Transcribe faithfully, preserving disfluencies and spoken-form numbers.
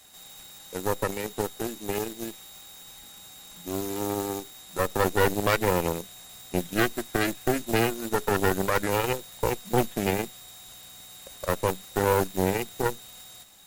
exatamente há seis meses do, da tragédia de Mariana. Né? No dia que fez seis meses da tragédia de Mariana, coincidentemente, aconteceu a audiência